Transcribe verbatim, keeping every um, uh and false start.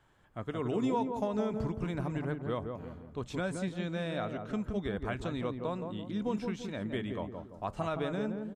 아, 그리고 아, 로니 워커는 브루클린에 합류를 했고요. 또 지난 시즌에 아주 큰 폭의 발전을 이뤘던 이 일본 출신 엔비에이 리거 와타나베는